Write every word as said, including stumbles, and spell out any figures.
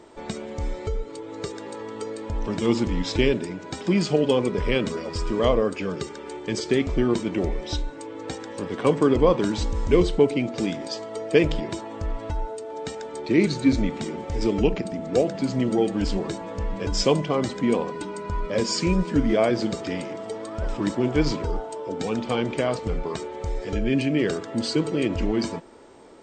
For those of you standing, please hold on to the handrails throughout our journey and stay clear of the doors. For the comfort of others, no smoking please. Thank you. Dave's Disney View is a look at the Walt Disney World Resort and sometimes beyond, as seen through the eyes of Dave, a frequent visitor, a one-time cast member, and an engineer who simply enjoys the